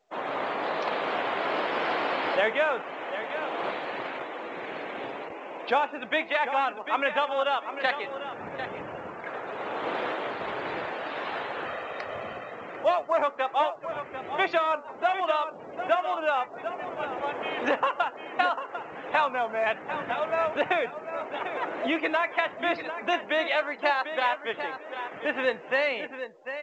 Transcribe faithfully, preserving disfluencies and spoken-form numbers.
There it goes. There it goes. Josh has a big jack Josh on. Big I'm going to double it up. I'm Check, it. It up. Check it. Whoa, we're hooked up. Oh, we're hooked up. Fish on. Doubled up. Doubled it up. hell, hell no, man. Hell no. Dude, you cannot catch fish this big every cast bass fishing. This is insane. This is insane.